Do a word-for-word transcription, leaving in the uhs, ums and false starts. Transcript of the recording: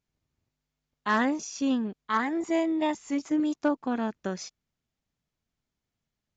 安心安全な住み所とし